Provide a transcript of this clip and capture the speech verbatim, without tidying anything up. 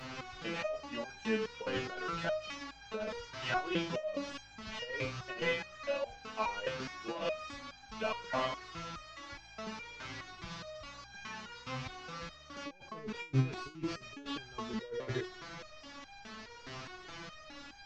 can help your kids play better chess. That's Kelly Gloves, K A L I Gloves dot com. Welcome to this week's edition of the